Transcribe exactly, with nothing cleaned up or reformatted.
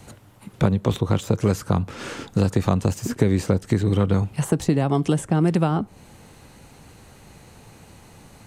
Paní posluchačce tleskám za ty fantastické výsledky z úrodou. Já se přidávám, tleskáme dva.